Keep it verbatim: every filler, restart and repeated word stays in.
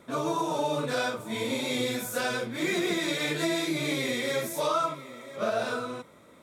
في سبيله صفا